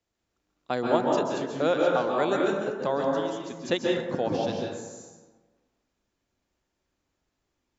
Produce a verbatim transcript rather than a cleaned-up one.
I wanted to urge our relevant authorities to take precautions.